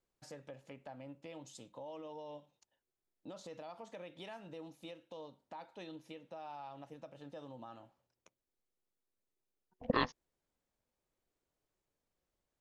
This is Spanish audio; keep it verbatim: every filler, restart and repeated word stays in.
ser perfectamente un psicólogo. No sé, trabajos que requieran de un cierto tacto y un cierta, una cierta presencia de un humano.